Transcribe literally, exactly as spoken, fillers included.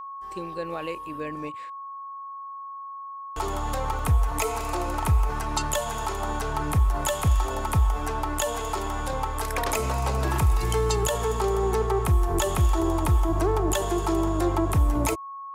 Theme gun वाले event में।